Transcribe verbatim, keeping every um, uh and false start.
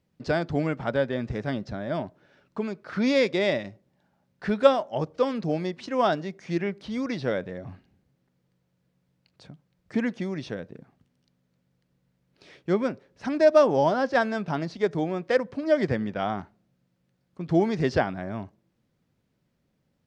있잖아요. 도움을 받아야 되는 대상이 있잖아요. 그러면 그에게 그가 어떤 도움이 필요한지 귀를 기울이셔야 돼요. 그렇죠? 귀를 기울이셔야 돼요. 여러분, 상대방 원하지 않는 방식의 도움은 때로 폭력이 됩니다. 그럼 도움이 되지 않아요.